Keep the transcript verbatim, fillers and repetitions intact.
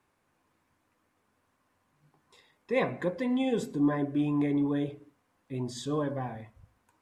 They've got the news to my being anyway, and so have I.